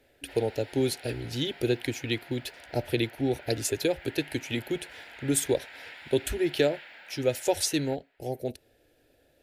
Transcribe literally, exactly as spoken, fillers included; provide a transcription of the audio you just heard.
pendant ta pause à midi, peut-être que tu l'écoutes après les cours à dix-sept heures, peut-être que tu l'écoutes le soir. Dans tous les cas, tu vas forcément rencontrer